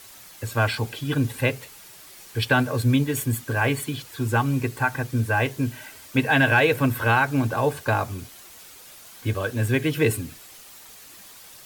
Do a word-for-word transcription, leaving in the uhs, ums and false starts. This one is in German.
Es war schockierend fett, bestand aus mindestens dreißig zusammengetackerten Seiten mit einer Reihe von Fragen und Aufgaben. Die wollten es wirklich wissen.